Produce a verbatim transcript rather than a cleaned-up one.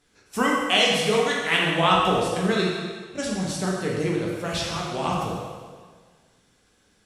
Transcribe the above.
Fruit, eggs, yogurt, and waffles. And really, who doesn't want to start their day with a fresh hot waffle?